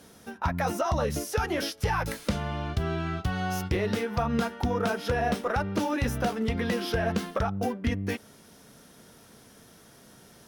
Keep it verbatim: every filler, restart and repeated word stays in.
Оказалось, все ништяк. Спели вам на кураже про туристов неглиже, про убитый